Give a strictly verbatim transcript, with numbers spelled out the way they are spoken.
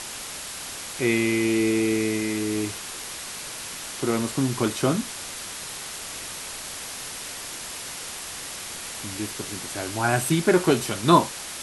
Eh, probemos con un colchón. diez por ciento, o sea, almohada sí, pero colchón no.